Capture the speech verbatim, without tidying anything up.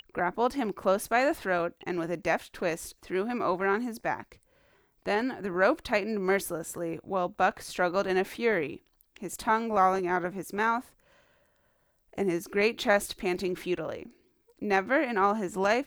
grappled him close by the throat, and with a deft twist threw him over on his back. Then the rope tightened mercilessly, while Buck struggled in a fury, his tongue lolling out of his mouth, and his great chest panting futilely. Never in all his life